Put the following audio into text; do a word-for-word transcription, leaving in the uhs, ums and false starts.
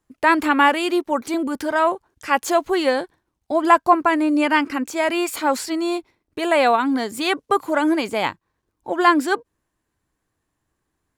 दानथामारि रिपर्टिं बोथोराव खाथियाव फैयो, अब्ला कम्पानिनि रांखान्थियारि सावस्रिनि बेलायाव आंनो जेबो खौरां होनाय जाया, अब्ला आं जोबोद रागा जोङो।